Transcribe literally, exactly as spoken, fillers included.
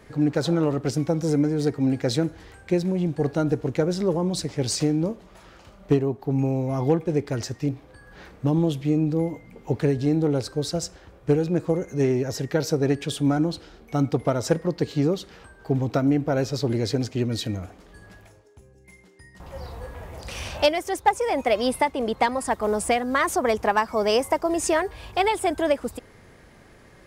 Comunicación a los representantes de medios de comunicación, que es muy importante porque a veces lo vamos ejerciendo, pero como a golpe de calcetín. Vamos viendo o creyendo las cosas, pero es mejor de acercarse a derechos humanos, tanto para ser protegidos como también para esas obligaciones que yo mencionaba. En nuestro espacio de entrevista te invitamos a conocer más sobre el trabajo de esta comisión en el Centro de Justicia.